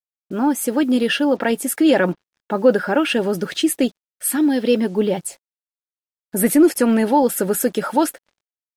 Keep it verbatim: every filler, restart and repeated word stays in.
Но сегодня решила пройти сквером. Погода хорошая, воздух чистый, самое время гулять. Затянув темные волосы в высокий хвост,